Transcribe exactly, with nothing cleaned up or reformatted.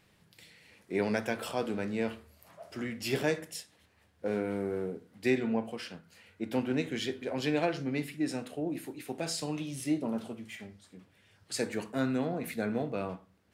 Et on attaquera de manière plus directe euh, dès le mois prochain. Étant donné que, en général, je me méfie des intros, il ne faut, il faut pas s'enliser dans l'introduction. Parce que ça dure un an et finalement, bah,